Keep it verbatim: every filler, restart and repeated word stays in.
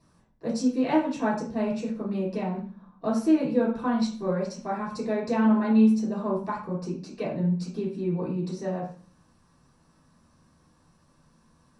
But if you ever try to play a trick on me again, I'll see that you are punished for it if I have to go down on my knees to the whole faculty to get them to give you what you deserve."